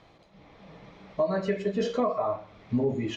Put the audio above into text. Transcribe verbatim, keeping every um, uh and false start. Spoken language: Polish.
Ona cię przecież kocha, mówisz.